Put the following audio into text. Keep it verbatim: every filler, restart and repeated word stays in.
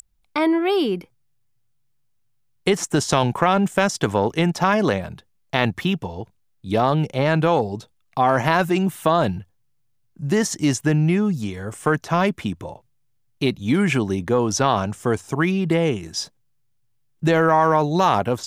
and read. It's the Songkran Festival in Thailand, and people, young and old, are having fun. This is the new year for Thai people. It usually goes on for three days. There are a lot of